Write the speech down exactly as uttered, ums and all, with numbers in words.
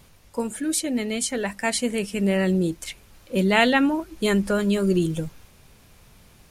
Confluyen en ella las calles de General Mitre, El Álamo y Antonio Grillo.